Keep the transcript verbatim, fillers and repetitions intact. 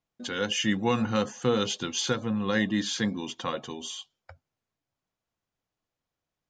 Later, she won her first of seven ladies' singles titles.